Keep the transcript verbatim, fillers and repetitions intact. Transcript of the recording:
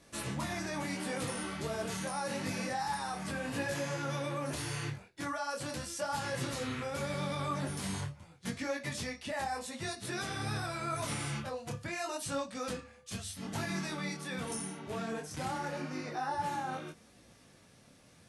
It's the way that we do when it's night in the afternoon. Your eyes are the size of the moon. You could cause you can, so you do. And we're feeling so good, just the way that we do when it's night in the afternoon.